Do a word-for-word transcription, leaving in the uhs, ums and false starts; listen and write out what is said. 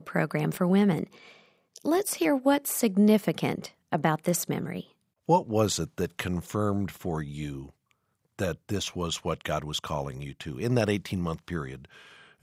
program for women. Let's hear what's significant about this memory. What was it that confirmed for you that this was what God was calling you to in that eighteen-month period?